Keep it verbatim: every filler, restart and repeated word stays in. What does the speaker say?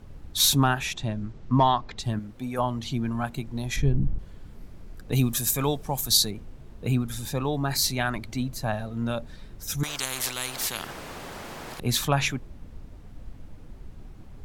smashed him, marked him beyond human recognition, that he would fulfill all prophecy, that he would fulfill all messianic detail, and that three days later his flesh would